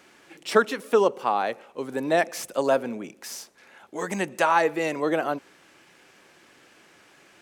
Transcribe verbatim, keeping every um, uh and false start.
Church at Philippi, over the next eleven weeks, we're going to dive in. We're going to un-